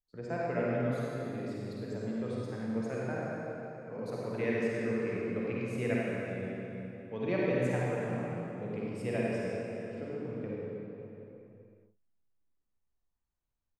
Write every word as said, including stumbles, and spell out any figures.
expresar, pero al menos eh, si mis pensamientos están en voz alta, o sea, podría decir lo que, lo que quisiera, eh, podría pensar, perdón, lo que quisiera decir. Entonces, yo creo que un té.